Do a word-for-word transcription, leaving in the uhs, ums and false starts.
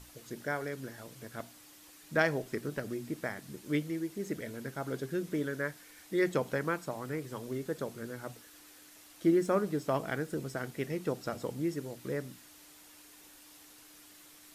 หกสิบเก้าเล่มแล้วนะครับได้หกสิบตั้งแต่วีคที่แปดวีคนี้วีคที่สิบเอ็ดแล้วนะครับเราจะครึ่งปีแล้วนะนี่จะจบไตรมาสสองในอีกสองวีคก็จบแล้วนะครับคีย์ที่ สองจุดสอง อ่านหนังสือภาษาอังกฤษให้จบสะสมยี่สิบหกเล่ม